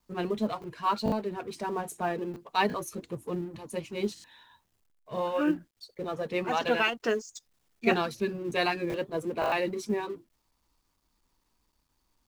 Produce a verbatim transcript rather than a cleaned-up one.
Meine Mutter hat auch einen Kater, den habe ich damals bei einem Reitaustritt gefunden, tatsächlich. Und mhm. genau, seitdem Als war der... Als du reitest. Genau, ja. Ich bin sehr lange geritten, also mittlerweile nicht mehr.